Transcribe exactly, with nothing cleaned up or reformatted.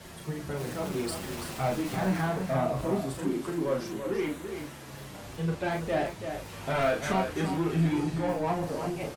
screen-friendly companies, uh, they kind of have uh, opposes to a pretty large degree in the fact that uh, Trump is, is going along with the